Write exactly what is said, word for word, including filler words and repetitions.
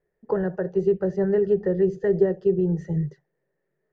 Con la participación del guitarrista Jackie Vincent.